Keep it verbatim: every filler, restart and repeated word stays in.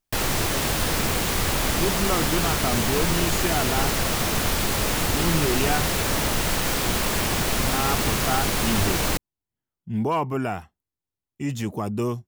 Goodluck Jonathan bụ onye isi ala, nwunye ya na-apụta ìhè mgbe ọbụla iji kwado